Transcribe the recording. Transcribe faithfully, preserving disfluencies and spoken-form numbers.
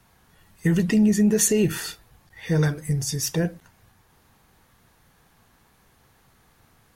"Everything is in the safe," Helen insisted.